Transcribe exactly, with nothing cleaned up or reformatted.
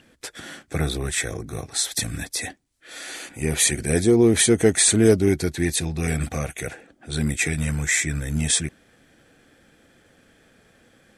— прозвучал голос в темноте. «Я всегда делаю все как следует», — ответил Дуэйн Паркер. Замечание мужчины не слишком...